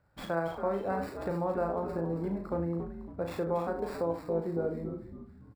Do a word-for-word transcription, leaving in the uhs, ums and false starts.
شهرهایی است که ما در آن زندگی می‌کنیم و شباهت ساختاری داریم.